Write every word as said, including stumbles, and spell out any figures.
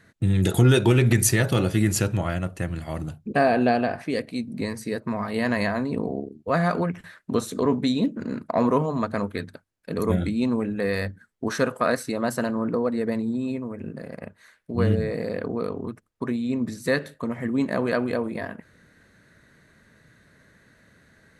مم، ده كل كل الجنسيات ولا في جنسيات معينة بتعمل الحوار ده؟ لا لا لا، في أكيد جنسيات معينة يعني و- وهقول، بص الأوروبيين عمرهم ما كانوا كده. آه. الأوروبيين وال وشرق آسيا مثلا، واللي هو اليابانيين وال و... مم. و... والكوريين بالذات كانوا حلوين أوي أوي أوي يعني.